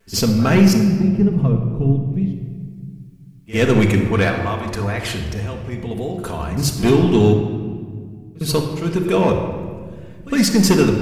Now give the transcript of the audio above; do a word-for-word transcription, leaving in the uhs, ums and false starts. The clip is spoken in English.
this amazing beacon of hope called vision. Together we can put our love into action to help people of all kinds build or solve the truth of God. Please consider the